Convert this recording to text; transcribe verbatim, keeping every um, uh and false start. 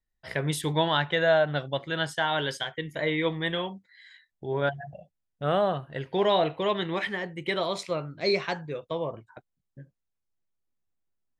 خميس وجمعة كده نخبط لنا ساعة ولا ساعتين في أي يوم منهم. و اه الكرة الكرة من واحنا قد كده أصلا، أي حد يعتبر.